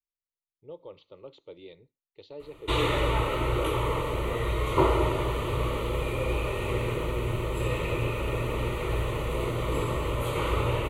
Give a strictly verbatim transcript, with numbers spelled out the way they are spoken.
No consta en l'expedient que s'hagi fet...